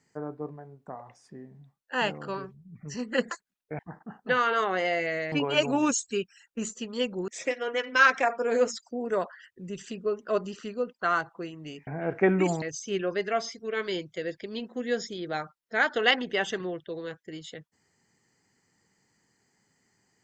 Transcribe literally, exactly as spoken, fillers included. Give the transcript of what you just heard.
Per addormentarsi. Devo Ecco. dire. No, no, è i Lungo e miei lungo. gusti, visti i miei gusti, se non è macabro e oscuro, difficol- ho difficoltà, quindi Eh, Perché è sì, lungo. eh, sì, lo vedrò sicuramente perché mi incuriosiva. Tra l'altro lei mi piace molto come attrice.